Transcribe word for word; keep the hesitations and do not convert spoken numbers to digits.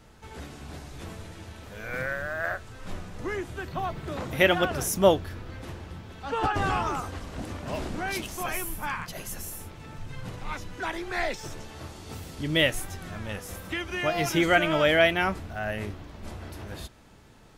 Hit him with the smoke. Oh, Jesus. Jesus. That's bloody missed. You missed. I missed. What, is he running away right now? I...